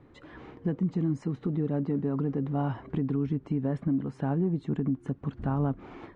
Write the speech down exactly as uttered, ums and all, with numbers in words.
Zatim će nam se u studiju Radio Beograda dva pridružiti Vesna Milosavljević, urednica portala